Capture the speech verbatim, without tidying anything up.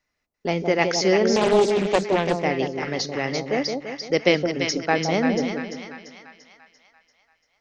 La interacció del mòdul interplanetari amb els planetes depèn principalment de